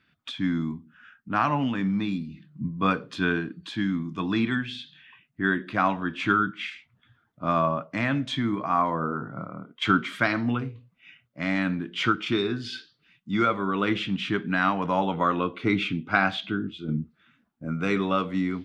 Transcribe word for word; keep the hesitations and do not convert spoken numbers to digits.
to not only me, but to, to the leaders here at Calvary Church, uh, and to our uh, church family and churches. You have a relationship now with all of our location pastors, and and they love you.